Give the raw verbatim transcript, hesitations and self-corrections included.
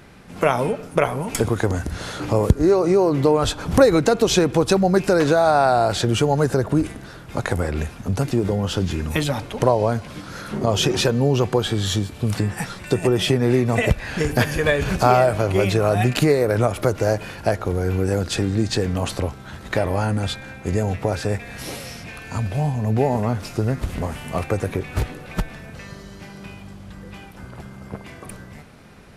Bravo, bravo. Ecco che me. Allora, io, io do una... Prego, intanto se possiamo mettere già, se riusciamo a mettere qui, ma che belli. Intanto io do un assaggino. Esatto. Prova, eh. No, si, si annusa, poi si, si, tutti, tutte quelle scene lì, no? Che... Devi girare il bicchiere. Ah, fa girare il bicchiere. No, aspetta, eh. Ecco, vediamo, lì c'è il nostro caro Anas. Vediamo qua se... Ah, buono, buono, eh. Vabbè, aspetta che...